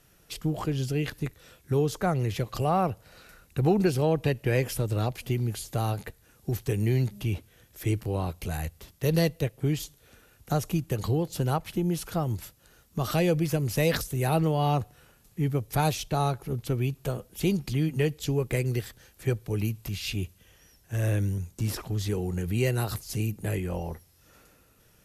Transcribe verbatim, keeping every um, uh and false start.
Letzte Woche ist es richtig losgegangen, ist ja klar. Der Bundesrat hat ja extra den Abstimmungstag auf den neunten Februar gelegt. Dann hat er gewusst, das gibt einen kurzen Abstimmungskampf. Man kann ja bis am sechsten Januar über die Festtage und so weiter, sind die Leute nicht zugänglich für politische ähm, Diskussionen, Weihnachtszeit, Neujahr.